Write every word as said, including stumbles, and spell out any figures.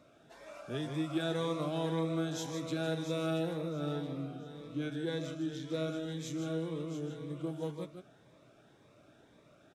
ای دیگران آرامش میکردن گریهش بیشتر میشد، میگفت